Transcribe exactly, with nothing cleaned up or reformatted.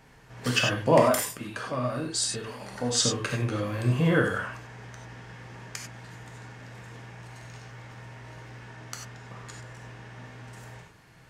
which I bought because it also can go in here.